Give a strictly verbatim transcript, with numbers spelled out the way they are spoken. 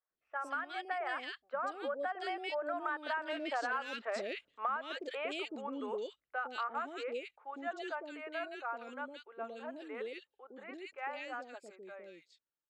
सामान्यतया जब बोतल में कोनो मात्रा में शराब छै मात्र एक बूंदो त अहाँ के खुजल कंटेनर कानूनक उल्लंघन लेल उद्धृत कयल जा सकैत अछि।